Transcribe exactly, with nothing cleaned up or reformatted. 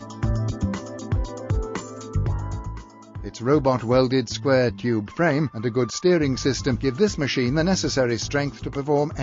Its robot-welded square tube frame and a good steering system give this machine the necessary strength to perform